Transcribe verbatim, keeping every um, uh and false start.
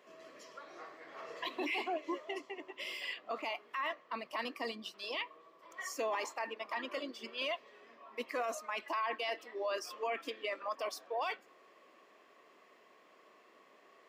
Okay, I'm a mechanical engineer. So I studied mechanical engineer because my target was working in motorsport.